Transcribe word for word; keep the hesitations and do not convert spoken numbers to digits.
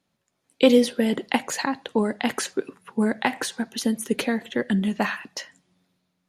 It is read X-hat or X-roof, where X represents the character under the hat.